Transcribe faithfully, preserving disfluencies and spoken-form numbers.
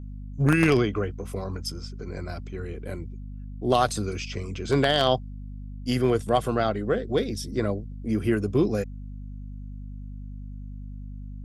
really great performances in, in that period, and lots of those changes. And now, even with Rough and Rowdy Ways, you know, you hear the bootleg.